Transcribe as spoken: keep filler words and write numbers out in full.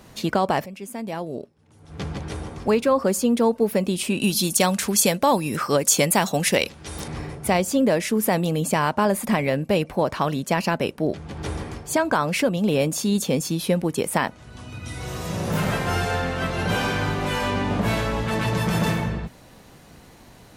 提高百分之三点五。维州和新州部分地区预计将出现暴雨和潜在洪水。在新的疏散命令下，巴勒斯坦人被迫逃离加沙北部。香港社民联七一前夕宣布解散。